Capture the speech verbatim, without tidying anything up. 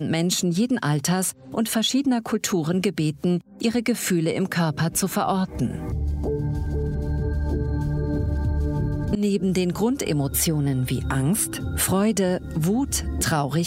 Menschen jeden Alters und verschiedener Kulturen gebeten, ihre Gefühle im Körper zu verorten. Neben den Grundemotionen wie Angst, Freude, Wut, Traurigkeit,